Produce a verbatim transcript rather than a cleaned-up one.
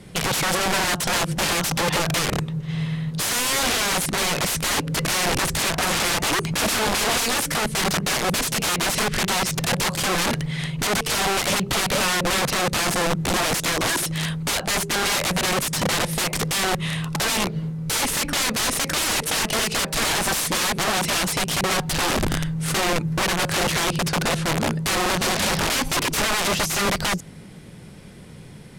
because she was never allowed to leave the house on her own. She has now escaped and is currently hiding until when he was confronted by investigators who produced a document indicating that he'd prepaid nineteen thousand U S dollars, but there's been no evidence to that effect. And I mean, basically, basically, it's like he kept her as a slave in his house. He kidnapped her from whatever country he took her from and lived in her house. I think it's really interesting because